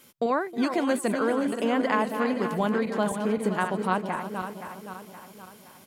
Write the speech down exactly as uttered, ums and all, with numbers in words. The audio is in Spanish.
Or you can listen early and ad-free with Wondery Plus Kids and Apple Podcasts.